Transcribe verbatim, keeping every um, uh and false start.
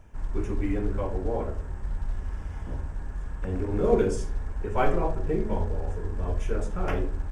which will be in the cup of water. And you'll notice, if I drop the ping pong ball from about chest height,